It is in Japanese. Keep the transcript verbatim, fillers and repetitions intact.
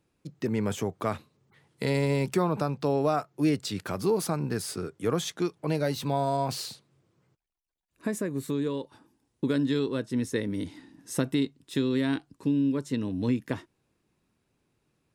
行ってみましょうか。えー、今日の担当は植地和夫さんです。よろしくお願いします。はい、最後数曜うがんじゅうわちみせみさて昼夜くんわちのむいか